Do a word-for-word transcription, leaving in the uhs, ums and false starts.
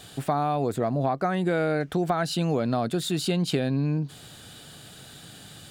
突发，我是阮慕骅。刚一个突发新闻哦，就是先前